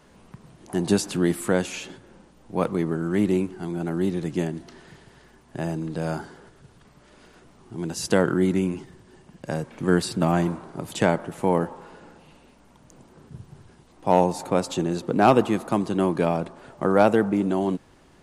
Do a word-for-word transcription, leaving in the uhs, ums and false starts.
And just to refresh what we were reading, I'm going to read it again. And uh, I'm going to start reading at verse nine of chapter four. Paul's question is, "But now that you have come to know God, or rather be known